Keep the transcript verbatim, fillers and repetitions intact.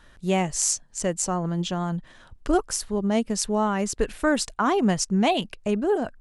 "Yes," said Solomon John, "books will make us wise, but first I must make a book."